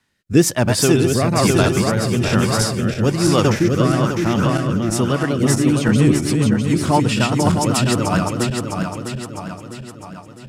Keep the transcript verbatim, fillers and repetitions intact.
This episode is brought to you by Progressive Insurance. Whether you love true crime or comedy, celebrity interviews or news, you call the shots on What's in Your Bio.